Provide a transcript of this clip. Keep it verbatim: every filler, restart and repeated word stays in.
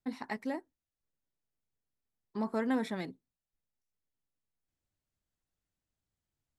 الحق أكلة. مكرونة بشاميل.